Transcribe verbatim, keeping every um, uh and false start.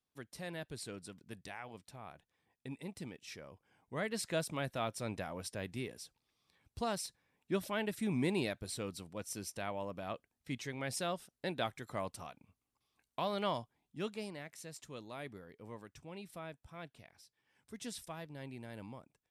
for ten episodes of The Tao of Todd, an intimate show where I discuss my thoughts on Taoist ideas. Plus, you'll find a few mini episodes of What's This Tao All About, featuring myself and Doctor Carl Totten. All in all, you'll gain access to a library of over twenty-five podcasts for just five dollars and ninety-nine cents a month,